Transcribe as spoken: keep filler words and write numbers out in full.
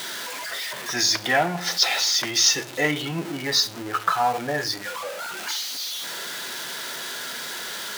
tezga tettḥessis ayen i as-d-yeqqar Maziɣ.